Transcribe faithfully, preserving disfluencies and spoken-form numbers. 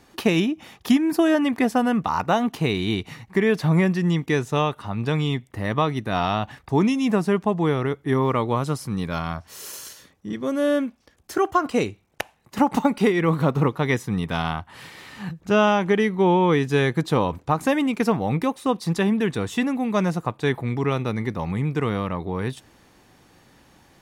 K, 김소연님께서는 마당 K, 그리고 정현진님께서 감정이입 대박이다. 본인이 더 슬퍼 보여요라고 하셨습니다. 이분은 트로판 K, 트로판 K로 가도록 하겠습니다. 자, 그리고 이제 그쵸, 박세민님께서 원격 수업 진짜 힘들죠. 쉬는 공간에서 갑자기 공부를 한다는 게 너무 힘들어요 라고 해주